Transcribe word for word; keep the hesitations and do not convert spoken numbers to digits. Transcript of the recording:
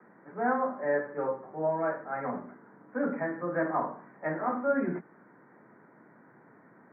as well as your chloride ion. So you cancel them out. And after you